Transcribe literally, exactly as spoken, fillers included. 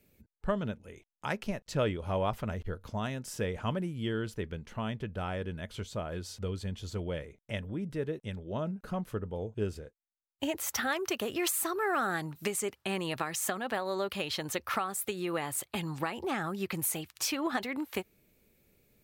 permanently. I can't tell you how often I hear clients say how many years they've been trying to diet and exercise those inches away, and we did it in one comfortable visit. It's time to get your summer on. Visit any of our Sono Bello locations across the U S, and right now you can save two hundred fifty dollars.